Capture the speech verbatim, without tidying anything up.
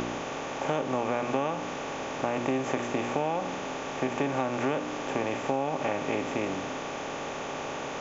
third November nineteen sixty-four, fifteen hundred, twenty-four and eighteen.